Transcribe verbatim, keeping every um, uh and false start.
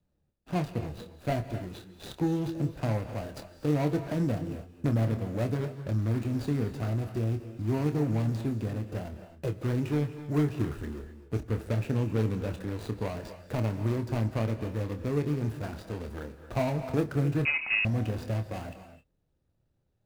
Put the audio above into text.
Hospitals, factories, schools, and power plants, they all depend on you. No matter the weather, emergency, or time of day, you're the ones who get it done. At Grainger, we're here for you. With professional-grade industrial supplies, count on real-time product availability and fast delivery. Call, click Grainger, or just stop by.